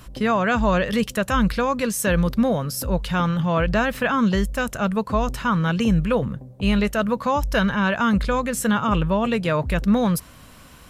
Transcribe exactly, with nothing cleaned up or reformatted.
Chiara har riktat anklagelser mot Måns och han har därför anlitat advokat Hanna Lindblom. Enligt advokaten är anklagelserna allvarliga och att Måns